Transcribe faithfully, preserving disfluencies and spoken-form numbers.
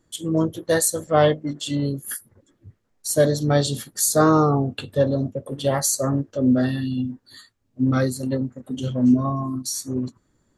muito dessa vibe de séries mais de ficção, que tem ali um pouco de ação também, mais ali um pouco de romance.